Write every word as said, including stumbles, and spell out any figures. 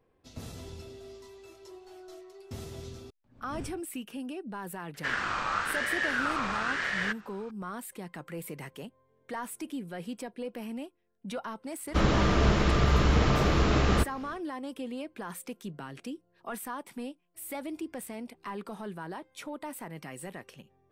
आज हम सीखेंगे बाजार जाना। सबसे पहले नाक मुंह को मास्क या कपड़े से ढकें। प्लास्टिक की वही चप्पलें पहने जो आपने सिर्फ सामान लाने के लिए प्लास्टिक की बाल्टी और साथ में सत्तर परसेंट अल्कोहल वाला छोटा सैनिटाइजर रख लें।